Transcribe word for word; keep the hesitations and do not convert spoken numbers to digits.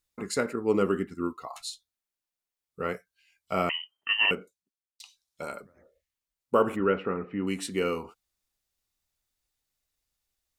et cetera, we'll never get to the root cause, right? Uh, but, uh, barbecue restaurant a few weeks ago,